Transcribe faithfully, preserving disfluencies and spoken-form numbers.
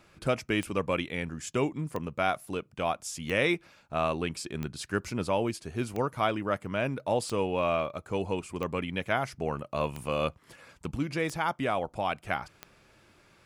touch base with our buddy Andrew Stoughton from the bat flip dot c a. Uh, links in the description, as always, to his work. Highly recommend. Also, uh, a co-host with our buddy Nick Ashbourne of uh, the Blue Jays Happy Hour podcast.